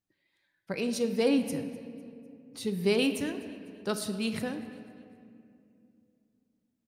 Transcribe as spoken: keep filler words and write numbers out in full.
Waarin ze weten, ze weten dat ze liegen.